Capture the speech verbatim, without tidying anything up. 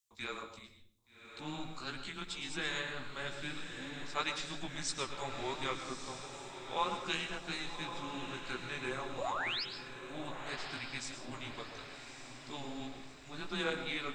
की। तो घर की जो चीज़ें हैं मैं फिर सारी चीज़ों को मिस करता हूँ, बहुत याद करता हूँ। और कहीं ना कहीं फिर जो मैं करने गया हूँ वहाँ पे वो उतने अच्छे तरीके से हो नहीं पाता। तो मुझे तो यार ये